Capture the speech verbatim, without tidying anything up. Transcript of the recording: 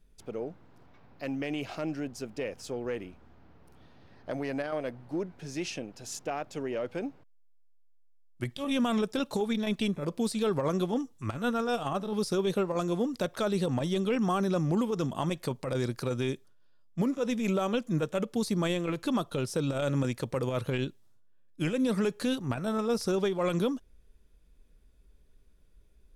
hospital and many hundreds of deaths already. And we are now in a good position to start to reopen. Victoria மாநிலத்தில் Covid nineteen தடுப்பூசிகள் வழங்கவும் மனநல ஆதரவு சேவைகள் வழங்கவும் தற்காலிக மையங்கள் மாநிலம் முழுவதும் அமைக்கப்படவிருக்கிறது. முன்பதிவு இல்லாமல் இந்த தடுப்பூசி மையங்களுக்கு மக்கள் செல்ல அனுமதிக்கப்படுவார்கள். இளைஞர்களுக்கு மனநல சேவை வழங்கும்